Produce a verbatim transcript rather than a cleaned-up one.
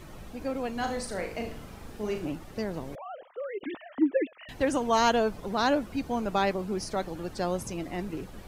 We go to another story, and believe me, there's a there's a lot of a lot of people in the Bible who struggled with jealousy and envy.